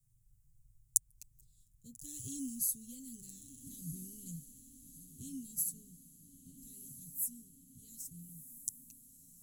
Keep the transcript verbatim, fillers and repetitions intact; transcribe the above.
Oka inusu yelanga nabuule. Inusu okali ati yasnilo.